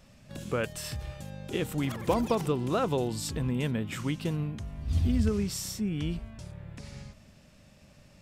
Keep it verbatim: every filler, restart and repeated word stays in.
But if we bump up the levels in the image, we can easily see